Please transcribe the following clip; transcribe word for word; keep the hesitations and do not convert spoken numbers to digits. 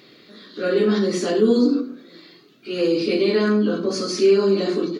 problemas de salud que generan los pozos ciegos y la